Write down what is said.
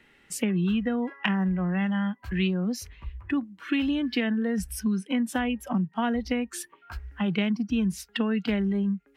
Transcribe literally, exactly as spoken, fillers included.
Acevedo and Lorena Rios, two brilliant journalists whose insights on politics, identity, and storytelling